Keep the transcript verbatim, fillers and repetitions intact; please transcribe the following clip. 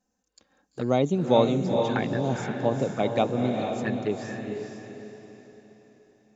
The rising volumes in China are supported by government incentives.